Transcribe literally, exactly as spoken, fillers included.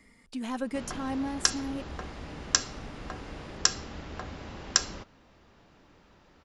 Do you have a good time last night?